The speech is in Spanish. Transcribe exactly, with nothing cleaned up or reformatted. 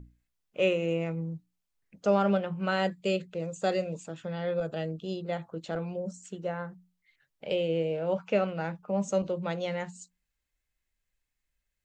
eh, tomarme unos mates, pensar en desayunar algo tranquila, escuchar música. Eh, ¿vos qué onda? ¿Cómo son tus mañanas?